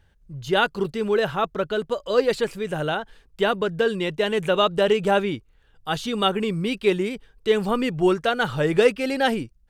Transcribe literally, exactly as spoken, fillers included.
ज्या कृतीमुळे हा प्रकल्प अयशस्वी झाला त्याबद्दल नेत्याने जबाबदारी घ्यावी अशी मागणी मी केली तेव्हा मी बोलताना हयगय केली नाही.